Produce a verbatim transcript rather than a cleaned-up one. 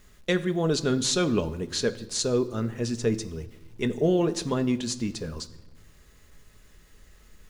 Everyone has known so long and accepted so unhesitatingly, in all its minutest details.